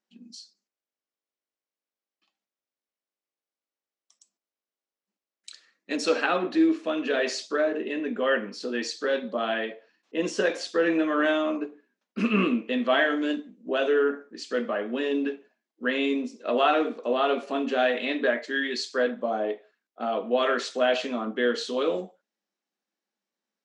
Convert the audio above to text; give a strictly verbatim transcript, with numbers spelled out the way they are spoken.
And so how do fungi spread in the garden? So they spread by insects spreading them around, environment, weather, they spread by wind, rain. A lot of, a lot of fungi and bacteria spread by uh, water splashing on bare soil.